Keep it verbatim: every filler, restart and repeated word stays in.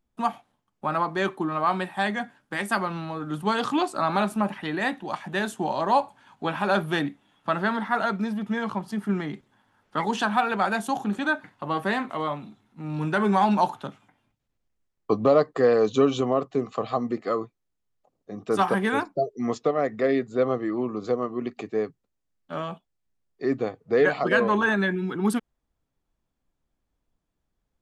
اسمعهم وانا باكل وانا بعمل حاجه، بحيث قبل ما الاسبوع يخلص انا عمال اسمع تحليلات واحداث واراء، والحلقه في بالي، فانا فاهم الحلقه بنسبه مية وخمسين في المية. فاخش على الحلقه اللي بعدها سخن كده، ابقى فاهم، ابقى مندمج معاهم اكتر. خد بالك آه، جورج مارتن فرحان بيك قوي. انت انت صح كده؟ المست- المستمع الجيد زي ما بيقولوا، زي ما بيقول الكتاب. اه. ايه ده ده ايه بجد بجد الحلاوه والله، دي؟ يعني الم- الموسم